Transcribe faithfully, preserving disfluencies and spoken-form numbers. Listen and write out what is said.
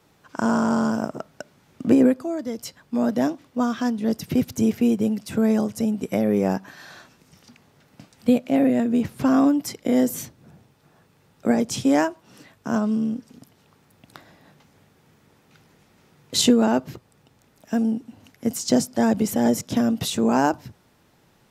Uh, we recorded more than one hundred fifty feeding trails in the area. The area we found is right here. Um, Shuab, um, it's just uh, besides Camp Shuab.